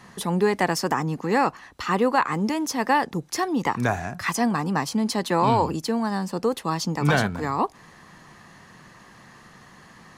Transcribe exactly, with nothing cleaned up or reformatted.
정도에 따라서 나뉘고요. 발효가 안 된 차가 녹차입니다. 네. 가장 많이 마시는 차죠. 음. 이재용 아나운서도 좋아하신다고 네, 하셨고요. 네.